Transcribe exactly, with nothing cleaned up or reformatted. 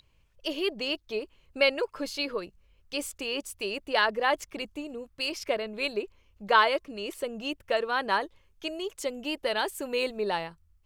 ਇਹ ਦੇਖ ਕੇ ਮੈਨੂੰ ਖੁਸ਼ੀ ਹੋਈ ਕੀ ਸਟੇਜ 'ਤੇ ਤਿਆਗਰਾਜ ਕ੍ਰਿਤੀ ਨੂੰ ਪੇਸ਼ ਕਰਨ ਵੇਲੇ ਗਾਇਕ ਨੇ ਸੰਗੀਤਕਰਵਾਂ ਨਾਲ ਕਿੰਨੀ ਚੰਗੀ ਤਰ੍ਹਾਂ ਸੁਮੇਲ ਮਿਲਾਇਆ।